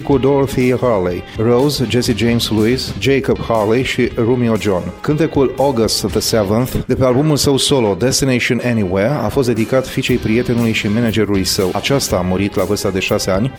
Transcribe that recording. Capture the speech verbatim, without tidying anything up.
cu Dorothy Harley, Rose, Jesse James Lewis, Jacob Harley și Romeo John. Cântecul August the seventh, de pe albumul său solo Destination Anywhere, a fost dedicat fiicei prietenului și managerului său. Aceasta a murit la vârsta de șase ani